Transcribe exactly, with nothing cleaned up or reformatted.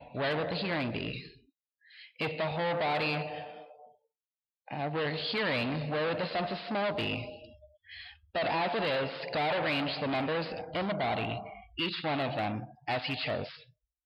where would the hearing be? If the whole body uh, were hearing, where would the sense of smell be? But as it is, God arranged the members in the body, each one of them, as he chose.